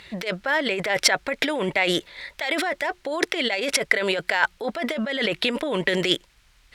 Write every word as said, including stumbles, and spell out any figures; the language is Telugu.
దెబ్బ లేదా చప్పట్లు ఉంటాయి. తరువాత పూర్తి లయ చక్రం యొక్క ఉపదెబ్బల లెక్కింపు ఉంటుంది.